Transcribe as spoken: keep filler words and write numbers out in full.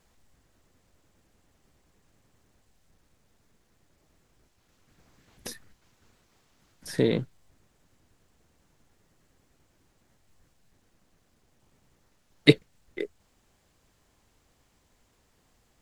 Sí, es,